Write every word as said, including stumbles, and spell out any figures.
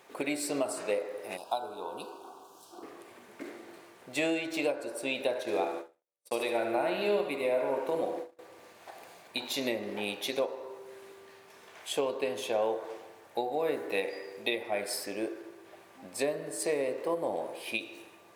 クリスマスであるように、じゅういちがつついたちはそれが何曜日であろうともいちねんに一度昇天者を覚えて礼拝する全生徒の日